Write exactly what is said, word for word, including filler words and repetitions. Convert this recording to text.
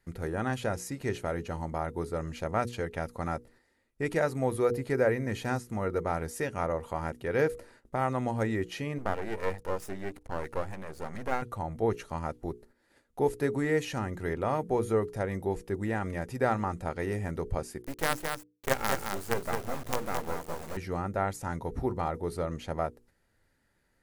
امتحانش از سی کشور جهان برگزار می شود شرکت کند. یکی از موضوعاتی که در این نشست مورد بررسی قرار خواهد گرفت، برنامه‌های چین برای احداث یک پایگاه نظامی در کامبوج خواهد بود. گفتگوی شانگری-لا بزرگترین گفتگوی امنیتی در منطقه هند و پاسیفیک است که از روز دهم تا دوازدهم ژوئن در سنگاپور برگزار می شود.